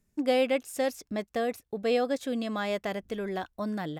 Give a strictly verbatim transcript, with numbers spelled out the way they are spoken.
Guided search methods ഉപയോഗശൂന്യമായ തരത്തിലുള്ള ഒന്നല്ല.